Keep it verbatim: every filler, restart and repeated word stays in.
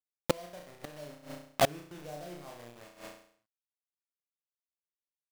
अभी कुछ ज़्यादा ही भाव नहीं है।